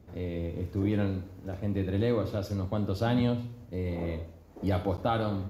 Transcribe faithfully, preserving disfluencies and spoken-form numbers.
eh, estuvieron la gente de Trelew allá hace unos cuantos años eh, y apostaron